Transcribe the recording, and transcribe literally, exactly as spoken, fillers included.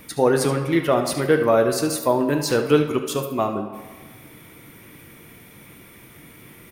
Horizontally transmitted viruses found in several groups of mammals.